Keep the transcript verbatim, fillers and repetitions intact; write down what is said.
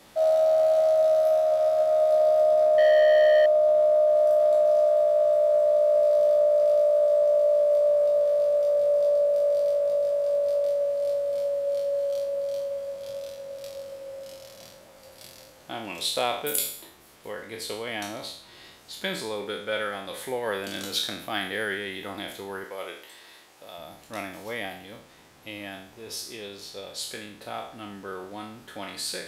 I'm going to stop it before it gets away on us. It spins a little bit better on the floor than in this confined area. You don't have to worry about it uh, running away on you. And this is uh, spinning top number one twenty-six.